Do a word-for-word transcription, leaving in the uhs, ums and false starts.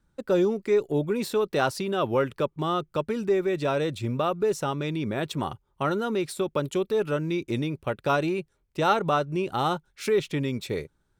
કહ્યું કે ઓગણીસસો ત્યાસીના વર્લ્ડ કપમાં કપિલ દેવે જ્યારે ઝિમ્બાબ્વે સામેની મેચમાં અણનમ એકસો પંચોતેર રનની ઇનિંગ ફટકારી, ત્યારબાદની આ શ્રેષ્ઠ ઇનિંગ છે.